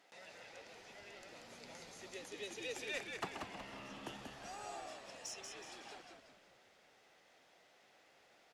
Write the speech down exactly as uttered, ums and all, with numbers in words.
C'est bien, c'est bien, c'est bien, c'est bien. C'est bien.